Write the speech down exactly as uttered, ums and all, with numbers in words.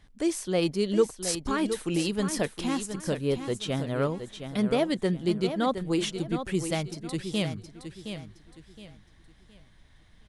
This lady this looked lady spitefully, looked even sarcastically at the general, the general and evidently and did evidently not wish to be presented to him. To him.